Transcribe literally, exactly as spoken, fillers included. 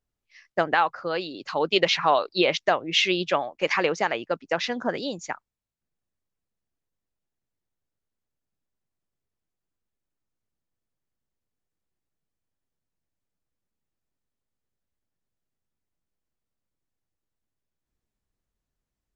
等到可以投递的时候，也等于是一种给他留下了一个比较深刻的印象。